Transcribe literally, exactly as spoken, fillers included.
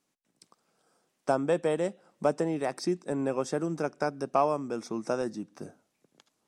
També Pere va tenir èxit en negociar un tractat de pau amb el sultà d'Egipte.